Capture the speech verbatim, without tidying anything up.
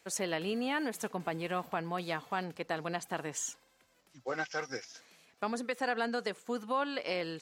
En la línea, nuestro compañero Juan Moya. Juan, ¿qué tal? Buenas tardes. Buenas tardes. Vamos a empezar hablando de fútbol. El